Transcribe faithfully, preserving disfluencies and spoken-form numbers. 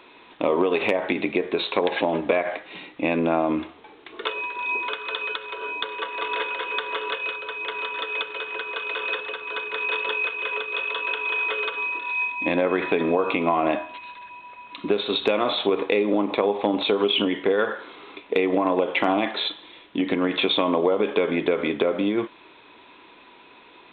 uh, really happy to get this telephone back in um, and everything working on it. This is Dennis with A one Telephone Service and Repair, A one Electronics. You can reach us on the web at w w w